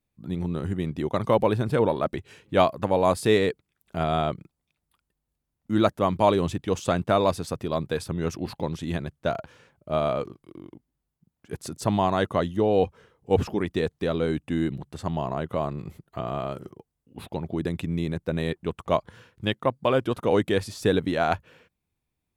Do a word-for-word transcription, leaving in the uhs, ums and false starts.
niin kuin hyvin tiukan kaupallisen seulan läpi. Ja tavallaan se ää, yllättävän paljon sit jossain tällaisessa tilanteessa myös uskon siihen, että ää, et samaan aikaan joo, obskuriteettia löytyy, mutta samaan aikaan ää, uskon kuitenkin niin, että ne, jotka, ne kappaleet, jotka oikeasti selviää